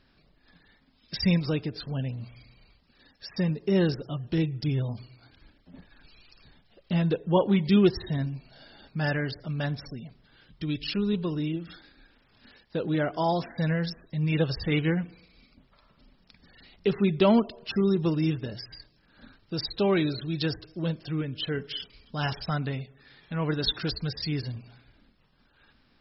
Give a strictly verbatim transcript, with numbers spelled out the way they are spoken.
seems like it's winning. Sin is a big deal. And what we do with sin matters immensely. Do we truly believe that we are all sinners in need of a Savior? If we don't truly believe this, the stories we just went through in church last Sunday and over this Christmas season